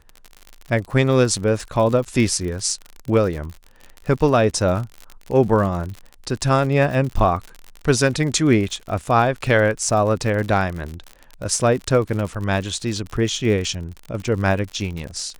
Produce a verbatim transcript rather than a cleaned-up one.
And Queen Elizabeth called up Theseus, William, Hippolyta, Oberon, Titania, and Puck, presenting to each a five-carat solitaire diamond, a slight token of Her Majesty's appreciation of dramatic genius.